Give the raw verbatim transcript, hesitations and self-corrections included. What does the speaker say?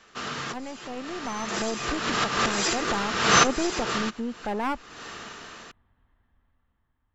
અને શૈલીમાં બૌદ્ધિક શક્તિ કરતાં વધુ તકનીકી કલા